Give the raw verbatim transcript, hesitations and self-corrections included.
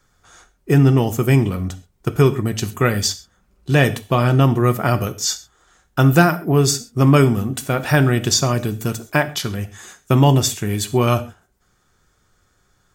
In the north of England, the Pilgrimage of Grace, led by a number of abbots. And that was the moment that Henry decided that actually the monasteries were